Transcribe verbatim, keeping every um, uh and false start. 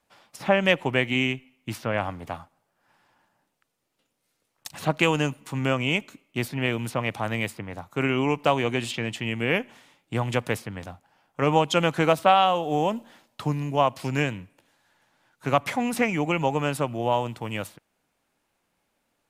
삶의 고백이 있어야 합니다. 삭개오는 분명히 예수님의 음성에 반응했습니다. 그를 의롭다고 여겨주시는 주님을 영접했습니다. 여러분, 어쩌면 그가 쌓아온 돈과 부는 그가 평생 욕을 먹으면서 모아온 돈이었습니다.